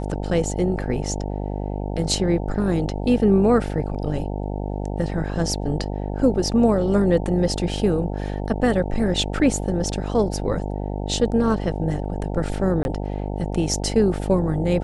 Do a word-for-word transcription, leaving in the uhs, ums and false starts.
the place increased, and she repined even more frequently that her husband, who was more learned than Mister Hume, a better parish priest than Mister Holdsworth, should not have met with the preferment that these two former neighbors